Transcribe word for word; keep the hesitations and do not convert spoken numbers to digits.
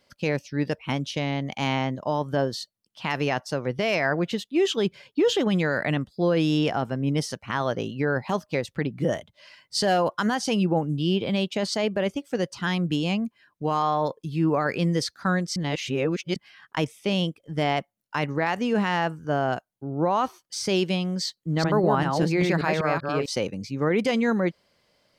care through the pension and all those caveats over there, which is usually, usually when you're an employee of a municipality, your healthcare is pretty good. So I'm not saying you won't need an H S A, but I think for the time being, while you are in this current scenario, which is, I think that I'd rather you have the Roth savings, number one. So here's your hierarchy of savings. You've already done your emergency